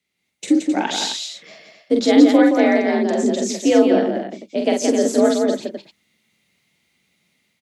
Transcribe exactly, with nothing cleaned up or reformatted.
toothbrush. The Gen four Theragun doesn't just feel good. It gets to the source with the